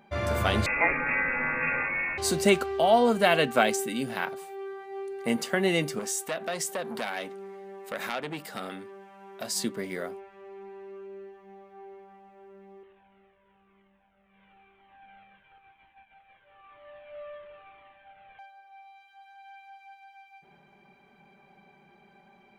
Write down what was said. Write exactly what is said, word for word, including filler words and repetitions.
to find you. So take all of that advice that you have and turn it into a step-by-step guide for how to become a superhero.